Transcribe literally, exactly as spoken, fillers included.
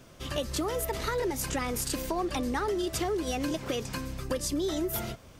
It joins the polymer strands to form a non-Newtonian liquid, which means